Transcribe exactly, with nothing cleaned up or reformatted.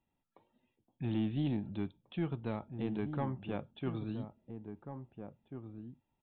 Les villes de Turda et de Campia Turzi